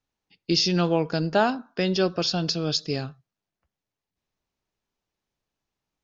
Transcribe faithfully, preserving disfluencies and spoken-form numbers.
I si no vol cantar, penja'l per Sant Sebastià.